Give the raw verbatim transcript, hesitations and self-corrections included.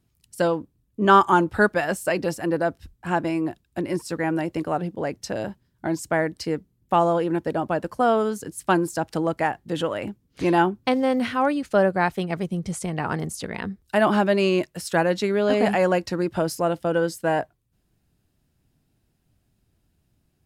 So not on purpose. I just ended up having an Instagram that I think a lot of people like to, are inspired to follow, even if they don't buy the clothes. It's fun stuff to look at visually, you know? And then how are you photographing everything to stand out on Instagram? I don't have any strategy really. Okay. I like to repost a lot of photos that